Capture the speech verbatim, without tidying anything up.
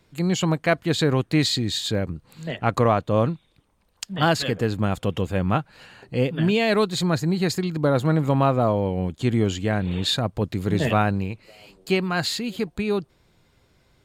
ξεκινήσω με κάποιες ερωτήσεις ναι. ακροατών, ναι, άσχετες με αυτό το θέμα. Ε, ναι. Μία ερώτηση μας την είχε στείλει την περασμένη εβδομάδα ο κύριος Γιάννης από τη Βρισβάνη ναι. και μας είχε πει ότι